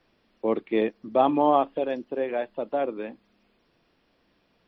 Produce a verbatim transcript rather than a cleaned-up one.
porque vamos a hacer entrega esta tarde